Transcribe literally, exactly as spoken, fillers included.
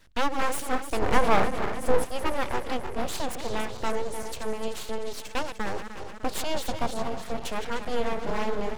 Ever something ever, since even the organizations cannot balance determination and strength, we choose the good living future, happy in our blindness.